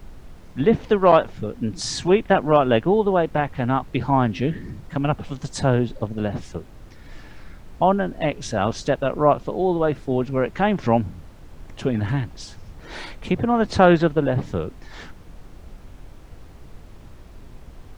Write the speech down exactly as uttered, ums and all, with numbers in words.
lift the right foot and sweep that right leg all the way back and up behind you, coming up off the toes of the left foot. On an exhale, step that right foot all the way forwards where it came from, between the hands. Keeping on the toes of the left foot.